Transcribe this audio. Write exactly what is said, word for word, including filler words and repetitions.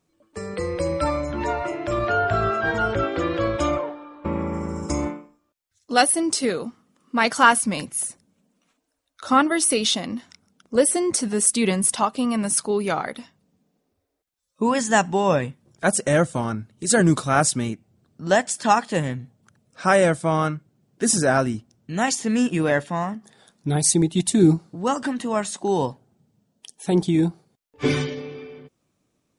Lesson two. My classmates. Conversation. Listen to the students talking in the schoolyard. Who is that boy? That's Irfan. He's our new classmate. Let's talk to him. Hi, Irfan. This is Ali. Nice to meet you, Irfan. Nice to meet you too. Welcome to our school. Thank you.